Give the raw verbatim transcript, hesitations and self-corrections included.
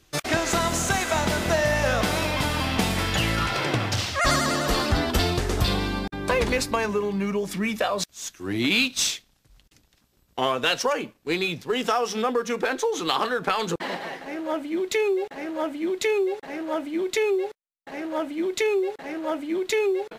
'Cause I'm safe out there. I missed my little noodle three thousand. Screech? Uh, that's right. We need three thousand number two pencils and one hundred pounds of... I love you too. I love you too. I love you too. I love you too. I love you too.